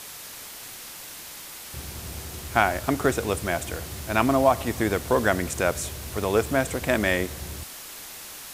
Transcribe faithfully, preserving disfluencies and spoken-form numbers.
Hi, I'm Chris at LiftMaster, and I'm going to walk you through the programming steps for the LiftMaster Cam A